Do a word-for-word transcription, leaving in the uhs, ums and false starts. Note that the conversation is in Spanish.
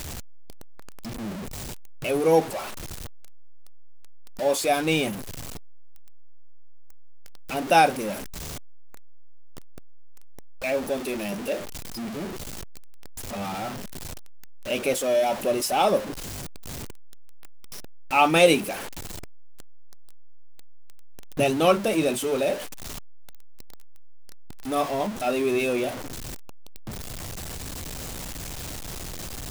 Europa, Oceanía, Antártida. Es un continente. Uh-huh. Ah, es que eso es actualizado. América. Del norte y del sur, ¿eh? No, oh, está dividido ya.